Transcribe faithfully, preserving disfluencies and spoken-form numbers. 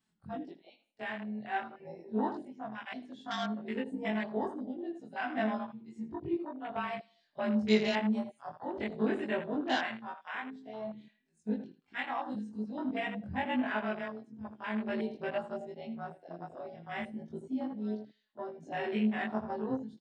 könnte nicht, dann ähm, lohnt es sich nochmal reinzuschauen. Wir sitzen hier in einer großen Runde zusammen, wir haben auch noch ein bisschen Publikum dabei und wir werden jetzt aufgrund der Größe der Runde ein paar Fragen stellen. Es wird keine offene Diskussion werden können, aber wir haben uns ein paar Fragen überlegt über das, was wir denken, was, was euch am meisten interessieren wird und äh, legen einfach mal los.